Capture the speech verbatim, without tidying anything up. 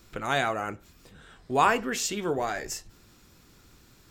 keep an eye out on. Wide receiver-wise,